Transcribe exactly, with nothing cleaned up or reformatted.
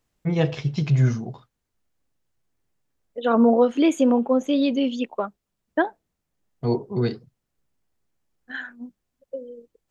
Première critique du jour. Genre, mon reflet, c'est mon conseiller de vie, quoi. Hein. Oh, oui.